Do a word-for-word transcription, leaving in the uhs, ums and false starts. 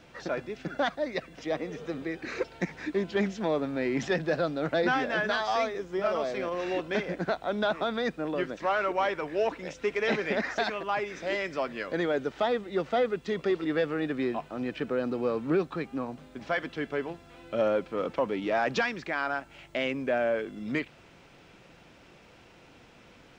So different. You changed a bit. He drinks more than me. He said that on the radio. No, no, no. no sing, it's the no, other not way. Sing on the Lord Mayor. No, I mean the Lord You've Mayor. thrown away the walking stick and everything. Sing a lady's hands on you. Anyway, the favourite, your favourite two people you've ever interviewed oh. on your trip around the world. Real quick, Norm. The favourite two people? Uh, probably uh, James Garner and uh, Mick.